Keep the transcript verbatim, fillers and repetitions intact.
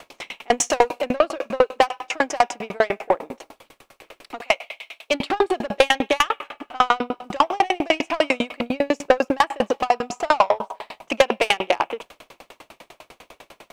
And so, and those are, those, that turns out to be very important. Okay, in terms of the band gap, um, don't let anybody tell you you can use those methods by themselves to get a band gap.